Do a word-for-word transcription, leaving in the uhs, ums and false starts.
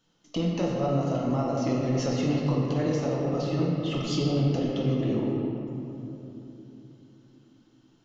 Distintas bandas armadas y organizaciones contrarias a la ocupación surgieron en territorio griego.